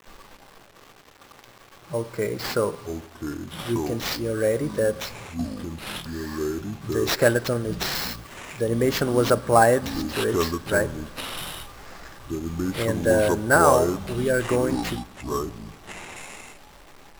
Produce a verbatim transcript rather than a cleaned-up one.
Okay, so okay, we so can see already that see already the skeleton, it's, the animation was applied to it, right? And uh, now we are going to right.